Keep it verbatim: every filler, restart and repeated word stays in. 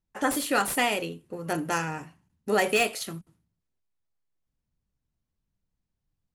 Tu assistiu a série? O da, da- do live action?